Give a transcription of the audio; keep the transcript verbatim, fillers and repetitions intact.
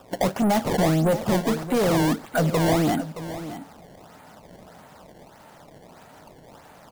a connection with his experience of the moment.